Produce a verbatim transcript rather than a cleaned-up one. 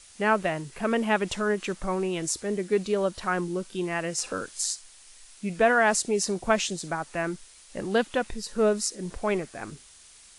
Now then, come and have a turn at your pony and spend a good deal of time looking at his hurts. You'd better ask me some questions about them, and lift up his hooves and point at them.